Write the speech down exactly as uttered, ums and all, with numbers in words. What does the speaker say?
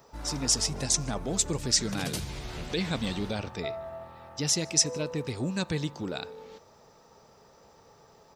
Si necesitas una voz profesional, déjame ayudarte. Ya sea que se trate de una película,